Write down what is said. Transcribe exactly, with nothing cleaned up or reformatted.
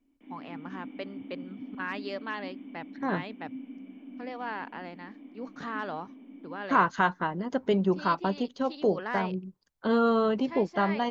ของแอมอะค่ะเป็นเป็นไม้เยอะมากเลยแบบไม้ค่ะแบบเขาเรียกว่าอะไรนะยูคาเหรอหรือว่าอะไรค่ะอะค่ะค่ะน่าจะเป็นยูคาปะที่ที่ที่ชอบที่อยู่ไร่ปลูกตามเออที่ปใช่ใช่ลูกตามไร่